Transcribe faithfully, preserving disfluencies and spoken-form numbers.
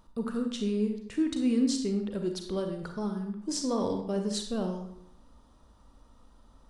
Okochi, true to the instinct of its blood inclined, was lulled by the spell.